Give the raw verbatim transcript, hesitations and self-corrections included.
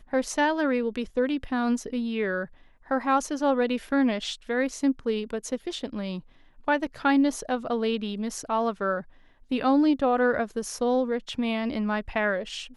Her salary will be thirty pounds a year. Her house is already furnished, very simply but sufficiently, by the kindness of a lady, Miss Oliver, the only daughter of the sole rich man in my parish.